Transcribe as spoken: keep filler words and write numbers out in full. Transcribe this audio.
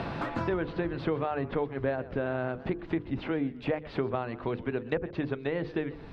There was Stephen Silvani talking about uh, pick fifty-three, Jack Silvani. Of course, a bit of nepotism there, Stephen.